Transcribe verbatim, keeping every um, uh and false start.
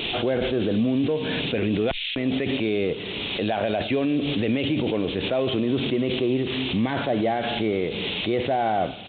fuertes del mundo, pero indudablemente que la relación de México con los Estados Unidos tiene que ir más allá que, que esa